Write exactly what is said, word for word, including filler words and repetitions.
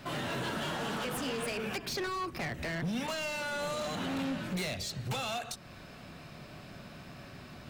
Because he is a fictional character. Well, yes, but